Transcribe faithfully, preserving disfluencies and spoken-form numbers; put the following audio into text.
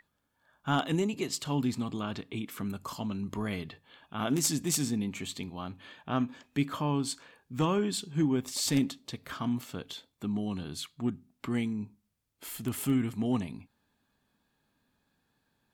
Uh, and then he gets told he's not allowed to eat from the common bread. Uh, and this is this is an interesting one, um, because those who were sent to comfort the mourners would bring f- the food of mourning.